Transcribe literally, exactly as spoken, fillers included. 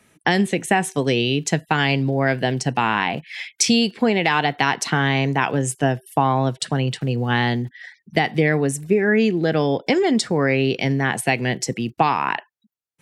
unsuccessfully to find more of them to buy. Teague pointed out at that time, that was the fall of twenty twenty-one, that there was very little inventory in that segment to be bought.